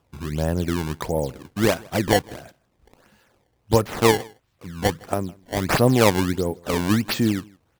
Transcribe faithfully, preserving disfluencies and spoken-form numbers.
humanity and equality. Yeah, I get that. But for but on on some level, you go, are we to